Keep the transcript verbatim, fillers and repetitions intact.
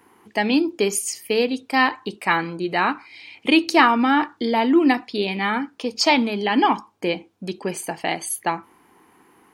completamente sferica e candida, richiama la luna piena che c'è nella notte di questa festa.